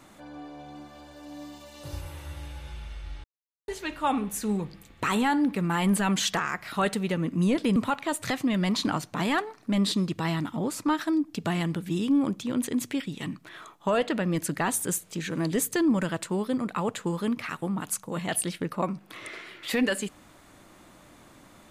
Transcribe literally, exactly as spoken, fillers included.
Willkommen zu Bayern gemeinsam stark. Heute wieder mit mir. In dem Podcast treffen wir Menschen aus Bayern, Menschen, die Bayern ausmachen, die Bayern bewegen und die uns inspirieren. Heute bei mir zu Gast ist die Journalistin, Moderatorin und Autorin Caro Matzko. Herzlich willkommen. Schön, dass ich